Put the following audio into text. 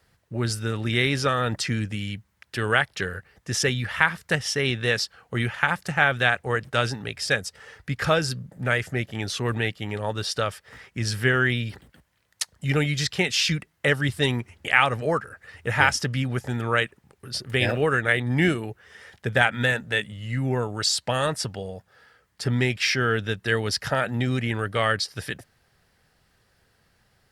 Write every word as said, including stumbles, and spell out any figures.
was the liaison to the director to say, you have to say this, or you have to have that, or it doesn't make sense. Because knife making and sword making and all this stuff is very, you know, you just can't shoot everything out of order. It has yeah. to be within the right vein yeah. of order. And I knew that that meant that you were responsible to make sure that there was continuity in regards to the fit.